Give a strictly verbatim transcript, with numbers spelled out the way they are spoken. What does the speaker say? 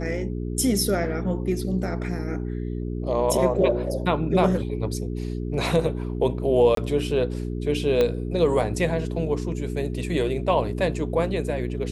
来计算，然后跟踪大盘哦哦，结果那那那不行，那不行，那我我就是就是那个软件，它是通过数据分析，的确有一定道理，但就关键在于这个